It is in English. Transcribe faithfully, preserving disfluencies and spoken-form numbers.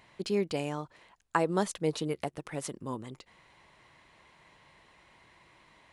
Dear Dale, I must mention it at the present moment.